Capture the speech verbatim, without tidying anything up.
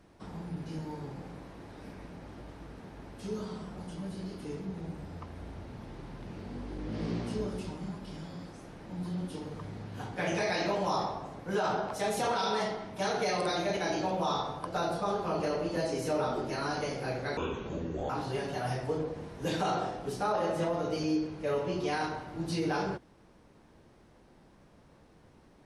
Ndio. Jua wachungaji ndio. Jua chọn kia, ông dân nó chọn. Cái cái cái công hòa, bây giờ sáng sáu năm này, cái nó kêu cái cái cái công hòa, toàn con còn kêu bây giờ chỉ sáu năm, cái nó cái cái cái áp dụng cái là hai phút. Giờ, bây giờ em sẽ vào đi kêu bây giờ uji lắm.